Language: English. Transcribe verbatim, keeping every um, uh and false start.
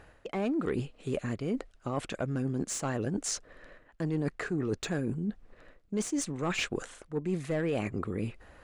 Angry, he added, after a moment's silence, and in a cooler tone. Missus Rushworth will be very angry.